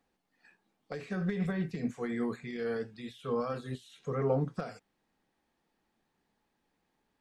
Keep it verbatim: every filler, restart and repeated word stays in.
I have been waiting for you here at this oasis for a long time.